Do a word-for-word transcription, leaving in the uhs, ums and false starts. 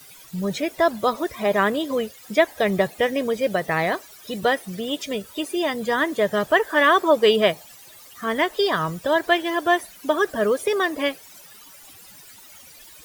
मुझे तब बहुत हैरानी हुई जब कंडक्टर ने मुझे बताया कि बस बीच में किसी अनजान जगह पर खराब हो गई है। हालांकि आमतौर पर यह बस बहुत भरोसेमंद है।